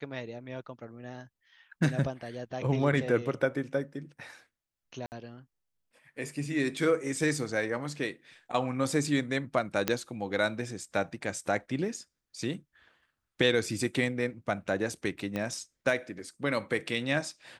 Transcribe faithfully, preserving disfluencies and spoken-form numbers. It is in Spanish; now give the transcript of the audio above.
que me daría miedo comprarme una, una pantalla táctil. Un monitor de... portátil táctil. Claro. Es que sí, de hecho es eso, o sea, digamos que aún no sé si venden pantallas como grandes estáticas táctiles, ¿sí? Pero sí sé que venden pantallas pequeñas táctiles. Bueno, pequeñas,